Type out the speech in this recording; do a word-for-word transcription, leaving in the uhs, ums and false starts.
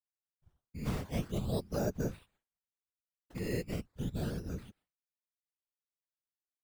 بعد از